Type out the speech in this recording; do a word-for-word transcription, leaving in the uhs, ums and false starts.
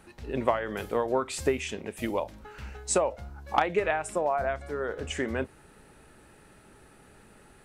environment or a workstation, if you will. So I get asked a lot after a treatment,